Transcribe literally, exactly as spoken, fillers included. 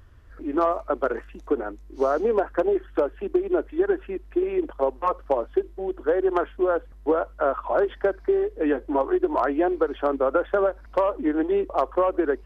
اینا بررسی کنند و همین محکمه اختصاصی به این نتیجه رسید که انتخابات فاسد بود، غیر مشروع است و خواهش کرد که یک موعد معین برشان داده شود تا ایرانی افراد را